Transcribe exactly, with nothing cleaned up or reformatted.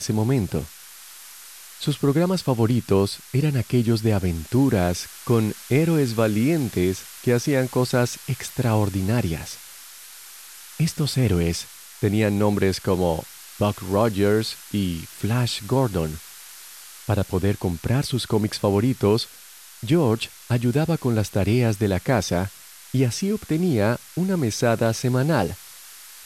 ese momento. Sus programas favoritos eran aquellos de aventuras con héroes valientes que hacían cosas extraordinarias. Estos héroes tenían nombres como Buck Rogers y Flash Gordon. Para poder comprar sus cómics favoritos, George ayudaba con las tareas de la casa y así obtenía una mesada semanal.